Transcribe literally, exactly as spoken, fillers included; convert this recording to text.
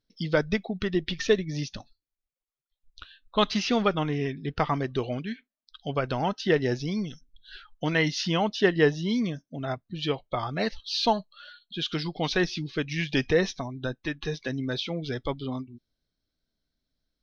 il va découper des pixels existants. Quand ici on va dans les, les paramètres de rendu, on va dans anti-aliasing, on a ici anti-aliasing, on a plusieurs paramètres, sans, c'est ce que je vous conseille si vous faites juste des tests, hein, des tests d'animation, vous n'avez pas besoin de